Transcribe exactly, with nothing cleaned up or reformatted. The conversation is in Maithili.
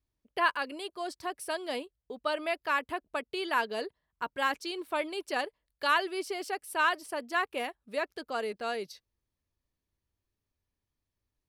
एकटा अग्निकोष्ठक सङ्गहि, ऊपरमे काठक पट्टी लागल, आ प्राचीन फर्नीचर, काल विशेषक साज सज्जाकेँ व्यक्त करैत अछि।